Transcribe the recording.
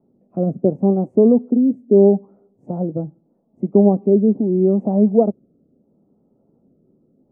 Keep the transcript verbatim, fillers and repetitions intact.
a las personas. Solo Cristo salva. Así como aquellos judíos, hay guardados